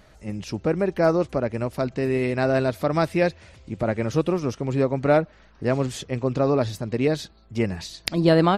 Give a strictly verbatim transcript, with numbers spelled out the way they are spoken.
en supermercados, para que no falte de nada en las farmacias y para que nosotros, los que hemos ido a comprar, hayamos encontrado las estanterías llenas. Y además